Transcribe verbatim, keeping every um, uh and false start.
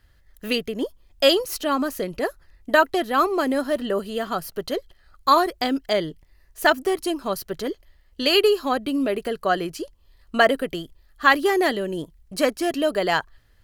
వీటిని AIIMS trauma centre, doctor Ram Manohar Lohia hospital RML, Safdarjung hospital, lady Hardinge medical college, మరొకటి హర్యానాలోని ఝజ్జర్లో గల